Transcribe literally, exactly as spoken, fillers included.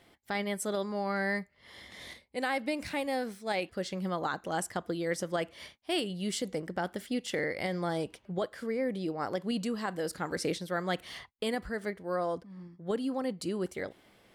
finance a little more. And I've been kind of like pushing him a lot the last couple of years of like, hey, you should think about the future and like, what career do you want? Like we do have those conversations where I'm like, in a perfect world, mm. what do you want to do with your life?